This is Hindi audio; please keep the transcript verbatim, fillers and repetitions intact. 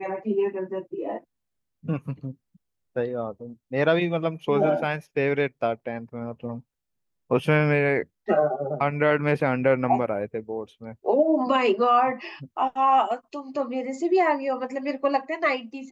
क्लियर कर देती है। सही बात है। मेरा भी मतलब सोशल साइंस फेवरेट था टेंथ में, मतलब उसमें मेरे हंड्रेड में से हंड्रेड नंबर आए थे बोर्ड्स में। ओह माय गॉड, तुम तो मेरे से भी आगे हो। मतलब मेरे को लगता है नाइन्टी